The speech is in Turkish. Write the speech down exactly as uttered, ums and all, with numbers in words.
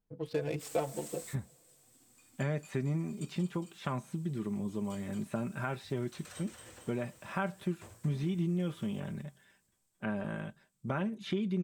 bu sene İstanbul'da. Evet, senin için çok şanslı bir durum o zaman yani. Sen her şeye açıksın. Böyle her tür müziği dinliyorsun yani. Ee, ben şeyi